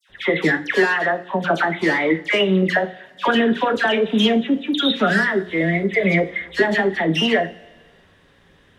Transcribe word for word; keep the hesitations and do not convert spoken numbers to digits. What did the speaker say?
sesión. Claras, con capacidades técnicas, con el fortalecimiento institucional que deben tener las alcaldías